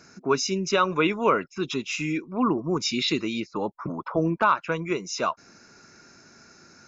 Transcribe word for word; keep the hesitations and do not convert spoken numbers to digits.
国新疆维吾尔自治区乌鲁木齐市的一所普通大专院校。